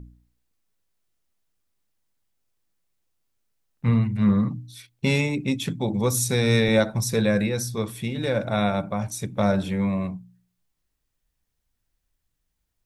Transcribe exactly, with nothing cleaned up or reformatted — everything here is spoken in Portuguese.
Uhum. E, e, tipo, você aconselharia a sua filha a participar de um.